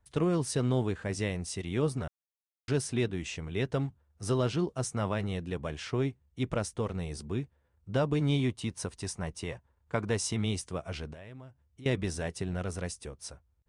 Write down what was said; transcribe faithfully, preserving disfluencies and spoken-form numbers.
Строился новый хозяин серьезно, уже следующим летом заложил основание для большой и просторной избы, дабы не ютиться в тесноте, когда семейство ожидаемо и обязательно разрастется.